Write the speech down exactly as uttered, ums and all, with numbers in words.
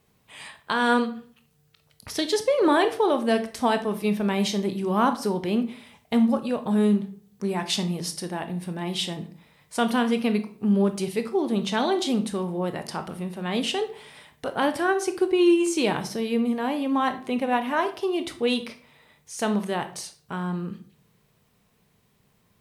Um, so just be mindful of the type of information that you are absorbing and what your own reaction is to that information. Sometimes it can be more difficult and challenging to avoid that type of information, but other times it could be easier. So you, you know, you might think about how can you tweak some of that um,